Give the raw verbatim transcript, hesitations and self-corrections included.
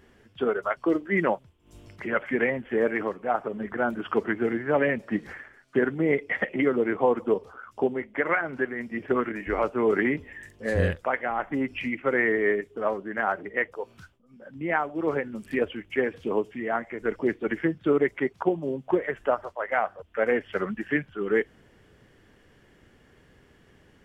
Ma Corvino, che a Firenze è ricordato nel grande scopritore di talenti, per me io lo ricordo come grande venditore di giocatori eh, sì. pagati cifre straordinarie. Ecco, mi auguro che non sia successo così anche per questo difensore, che comunque è stato pagato per essere un difensore